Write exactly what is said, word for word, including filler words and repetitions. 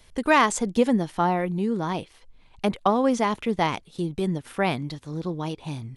The grass had given the fire new life, and always after that he had been the friend of the little white hen.